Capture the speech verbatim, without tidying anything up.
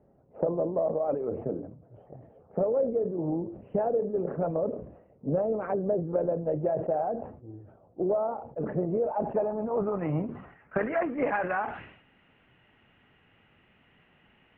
صلى الله عليه وسلم، فوجدوه شارب للخمر نايم على المزبلة النجاسات والخنزير أكل من أذنه. فلأجل هذا